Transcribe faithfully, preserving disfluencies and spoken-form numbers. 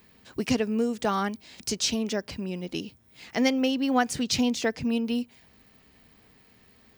We could have moved on to change our community. And then maybe once we changed our community,